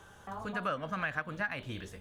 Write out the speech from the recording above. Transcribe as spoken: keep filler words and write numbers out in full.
คุณจะเบิกงบทำไมครับคุณจ้างไอทีไปสิ